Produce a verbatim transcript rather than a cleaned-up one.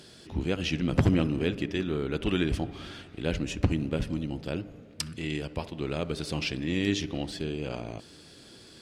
Couvert et j'ai lu ma première nouvelle qui était le, La Tour de l'éléphant. Et là, je me suis pris une baffe monumentale. Et à partir de là, bah, ça s'est enchaîné. J'ai commencé à